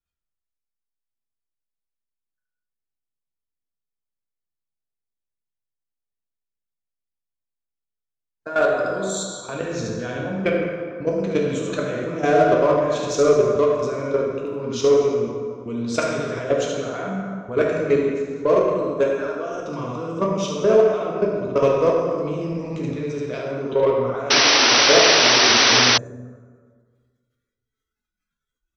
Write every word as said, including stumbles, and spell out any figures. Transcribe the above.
لا بُص، هننزل، يعني ممكن ممكن النزول كان هيكون أقل آه ماشي بسبب الضغط زي ما أنت بتقول والشغل وسحلة الحياة بشكل عام، ولكن بت برضه ده وقت ما هتفضى مش هتضيّع وقت على النت، أنت هتدوّر مين ممكن تنزل تقابله وتقعد معاه